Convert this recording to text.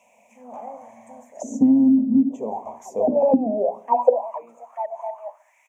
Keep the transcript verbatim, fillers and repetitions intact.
Sam Mitchell. So